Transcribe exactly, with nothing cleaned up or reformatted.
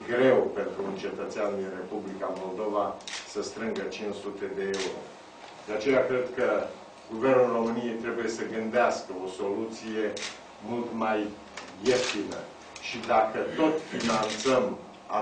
greu pentru un cetățean din Republica Moldova să strângă cinci sute de euro. De aceea cred că Guvernul României trebuie să gândească o soluție mult mai ieftină. Și dacă tot finanțăm